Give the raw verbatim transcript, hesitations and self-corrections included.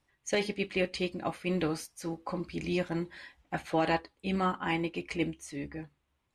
Solche Bibliotheken auf Windows zu kompilieren, erfordert immer einige Klimmzüge.